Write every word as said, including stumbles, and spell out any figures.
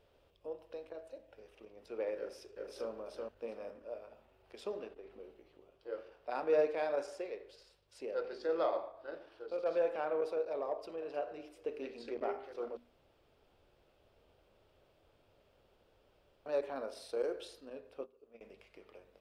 Und den K Z-Häftlingen, soweit es, sagen wir, so, denen äh, gesundheitlich möglich war. Ja. Der Amerikaner selbst sehr. Ja, das ist erlaubt. Ne? Das der Amerikaner was erlaubt, zumindest hat nichts dagegen nichts gemacht. gemacht. Der Amerikaner selbst nicht, hat wenig geblendet.